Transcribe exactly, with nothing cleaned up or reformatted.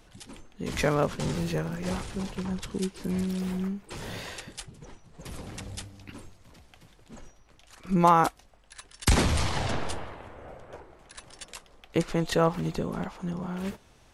Dus ik zou wel vrienden zeggen, ja, je bent goed. En... Maar... ik vind het zelf niet heel erg van heel aardig.